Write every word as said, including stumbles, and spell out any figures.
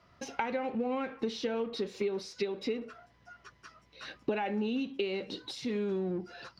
I don't want the show to feel stilted, but I need it to